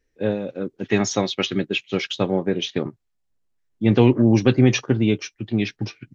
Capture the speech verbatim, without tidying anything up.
a, a atenção, supostamente, das pessoas que estavam a ver este filme. E então os batimentos cardíacos que tu tinhas por,